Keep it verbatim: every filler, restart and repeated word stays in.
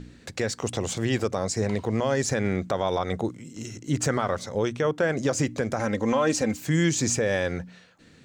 keskustelussa viitataan siihen niin kuin naisen tavallaan niin kuin itsemääräämisen oikeuteen ja sitten tähän niin kuin naisen fyysiseen